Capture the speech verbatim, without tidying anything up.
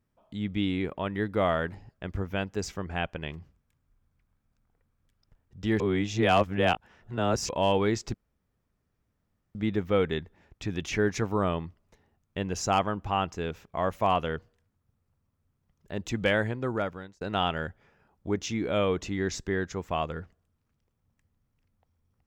you be on your guard and prevent this from happening. Dear us always to be devoted to the Church of Rome and the Sovereign Pontiff, our Father, and to bear him the reverence and honor which you owe to your spiritual father.